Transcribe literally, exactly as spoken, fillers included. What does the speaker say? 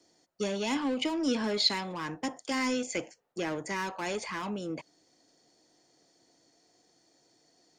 爺爺好鍾意去上環北街食油炸鬼炒麵